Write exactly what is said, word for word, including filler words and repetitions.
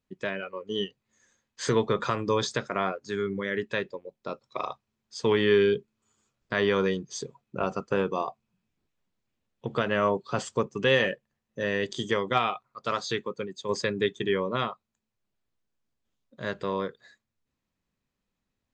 みたいなのにすごく感動したから自分もやりたいと思ったとか、そういう内容でいいんですよ。だから例えばお金を貸すことで、えー企業が新しいことに挑戦できるような、えっと、